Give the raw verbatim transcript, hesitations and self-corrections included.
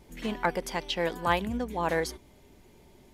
European architecture lining the waters